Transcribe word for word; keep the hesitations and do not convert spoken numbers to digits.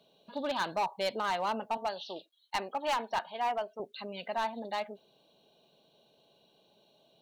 ผู้บริหารบอกเดดไลน์ว่ามันต้องวันศุกร์แอมก็พยายามจัดให้ได้วันศุกร์ทำยังไงก็ได้ให้มันได้ทุก